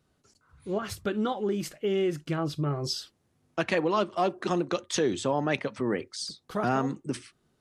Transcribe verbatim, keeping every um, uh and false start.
Last but not least is Gazmaz. Okay, well, I've I've kind of got two, so I'll make up for Rick's. Um, the